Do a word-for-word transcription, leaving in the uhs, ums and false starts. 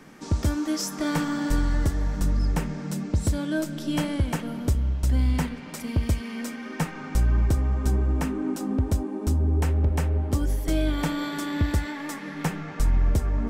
¿Dónde estás? Solo quiero verte. Bucear